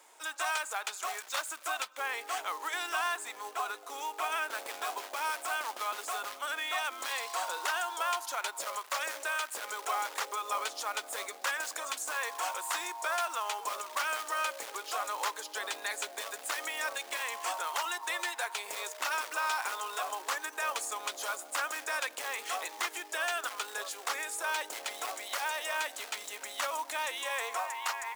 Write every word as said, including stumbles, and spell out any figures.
I just readjusted to the pain. I realize even with a coupon, I can never buy time regardless of the money I make. A loud mouth try to turn my flame down. Tell me why people always try to take advantage cause I'm safe. A seatbelt on while I'm riding around. People trying to orchestrate an accident to take me out the game. The only thing that I can hear is blah blah. I don't let my window down when someone tries to tell me that I can't. And if you down, I'ma let you inside. Yippee yippee yeah yeah, yippee yippee okay yeah.